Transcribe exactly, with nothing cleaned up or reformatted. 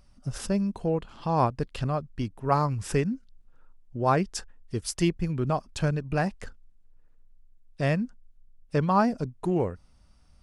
A thing called hard that cannot be ground thin, white if steeping will not turn it black? And am I a gourd?